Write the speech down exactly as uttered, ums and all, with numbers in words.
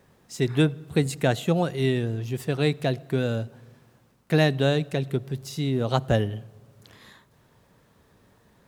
ces deux prédications et je ferai quelques clins d'œil, quelques petits rappels.